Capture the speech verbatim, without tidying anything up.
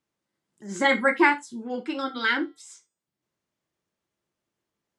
Zebra cats walking on lamps.